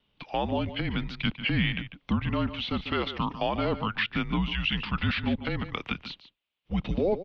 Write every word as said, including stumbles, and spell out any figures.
Online payments get paid thirty-nine percent faster on average than those using traditional payment methods. With law